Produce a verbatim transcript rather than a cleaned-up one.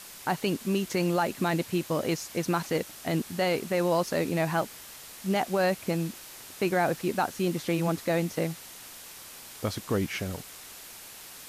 I think meeting like-minded people is, is massive, and they, they will also, you know, help network and figure out if you, that's the industry you want to go into. That's a great shout.